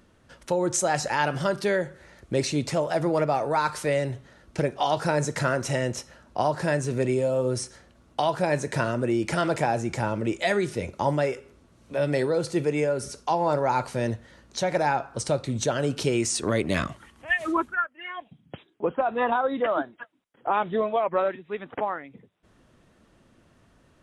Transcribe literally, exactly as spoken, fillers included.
forward slash Adam Hunter. Make sure you tell everyone about Rockfin, putting all kinds of content, all kinds of videos, all kinds of comedy, kamikaze comedy, everything. All my, my roasted videos, it's all on Rockfin. Check it out. Let's talk to Johnny Case right now. Hey, what's up, man? What's up, man? How are you doing? I'm doing well, brother. Just leaving sparring.